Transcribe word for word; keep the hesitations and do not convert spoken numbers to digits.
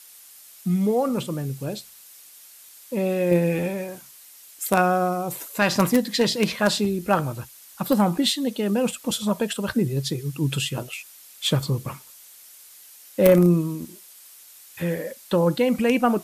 μόνο στο main quest, ε, θα, θα αισθανθεί ότι ξέρεις, έχει χάσει πράγματα. Αυτό θα μου πεις είναι και μέρος του πώς θα να παίξει το παιχνίδι, έτσι, ούτως ή άλλως, σε αυτό το πράγμα. Ε, ε, το gameplay είπαμε ότι